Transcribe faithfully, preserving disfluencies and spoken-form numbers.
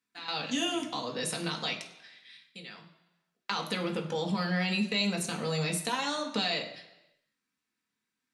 about yeah. all of this. I'm not like, you know, out there with a bullhorn or anything. That's not really my style, but